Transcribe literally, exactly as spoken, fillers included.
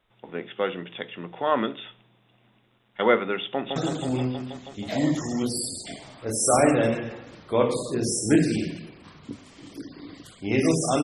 of the explosion protection requirements. However, the responsible... Die Jutus, es sei denn, Gott ist mit ihm. Jesus